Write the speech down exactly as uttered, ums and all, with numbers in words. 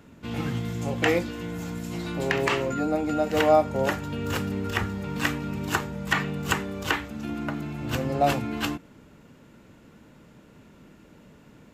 Okay. So, yun ang ginagawa ko. Yun lang.